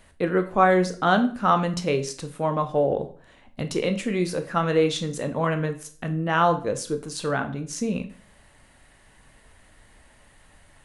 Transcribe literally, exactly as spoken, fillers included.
It requires uncommon taste to form a whole and to introduce accommodations and ornaments analogous with the surrounding scene.